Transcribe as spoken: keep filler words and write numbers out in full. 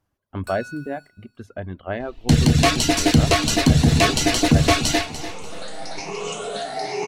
Am Weißenberg gibt es eine Dreiergruppe Flugschiffer und eine große Fregatte.